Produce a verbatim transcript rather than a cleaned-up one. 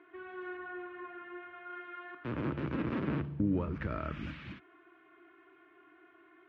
Wildcard.